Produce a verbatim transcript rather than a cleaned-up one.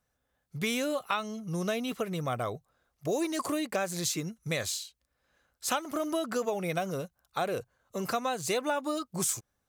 बेयो आं नुनायनिफोरनि मादाव बयनिख्रुइ गाज्रिसिन मेस। सानफ्रोमबो गोबाव नेनाङो आरो ओंखामा जेब्लाबो गुसु!